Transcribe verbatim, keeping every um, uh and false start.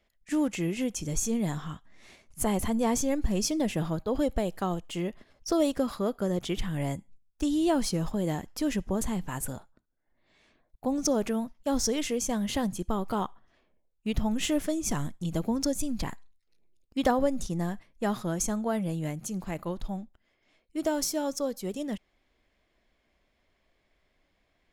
入职日企的新人哈，在参加新人培训的时候都会被告知，作为一个合格的职场人，第一要学会的就是菠菜法则。工作中要随时向上级报告，与同事分享你的工作进展。遇到问题呢，要和相关人员尽快沟通。遇到需要做决定的